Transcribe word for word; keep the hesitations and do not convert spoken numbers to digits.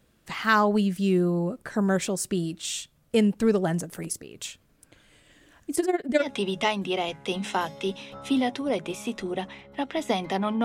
how we view commercial speech in through the lens of free speech. So there, there... Le attività indirette, infatti, filatura e tessitura, rappresentano